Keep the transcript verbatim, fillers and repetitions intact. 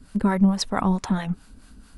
The garden was for all time.